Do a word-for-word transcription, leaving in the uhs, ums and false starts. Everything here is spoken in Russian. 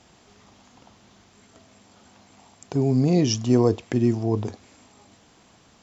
ты умеешь делать переводы